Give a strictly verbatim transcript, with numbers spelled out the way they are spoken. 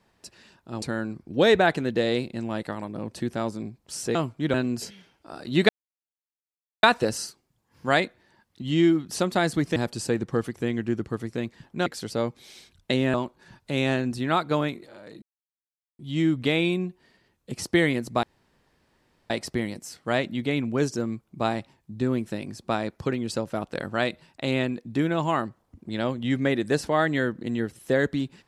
Uh, turn way back in the day in like, I don't know, two thousand six. Oh, you don't. And uh, you got, got this, right? You sometimes we think have to say the perfect thing or do the perfect thing. No, or so. And, and you're not going, uh, you gain experience by experience, right? You gain wisdom by doing things, by putting yourself out there, right? And do no harm. You know, you've made it this far in your in your therapy